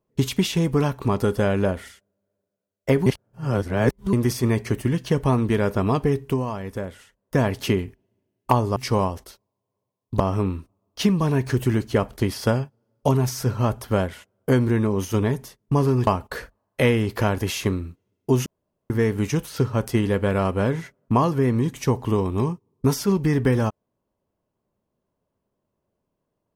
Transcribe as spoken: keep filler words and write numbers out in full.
hiçbir şey bırakmadı derler. Ebu Hazret kendisine kötülük yapan bir adama beddua eder. Der ki, Allah çoğalt. Bahım, kim bana kötülük yaptıysa ona sıhhat ver, ömrünü uzun et, malını bak. Ey kardeşim, uzun ve vücut sıhhatiyle beraber mal ve mülk çokluğunu nasıl bir bela